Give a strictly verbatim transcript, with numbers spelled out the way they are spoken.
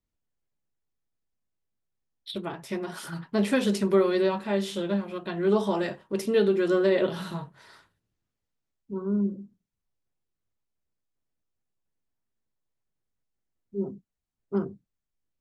是吧？天呐，那确实挺不容易的，要开十个小时，感觉都好累，我听着都觉得累了。嗯嗯嗯。